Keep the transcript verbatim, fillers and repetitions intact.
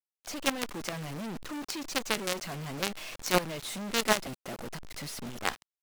책임을 보장하는 통치체제로 전환을 지원할 준비가 됐다고 덧붙였습니다.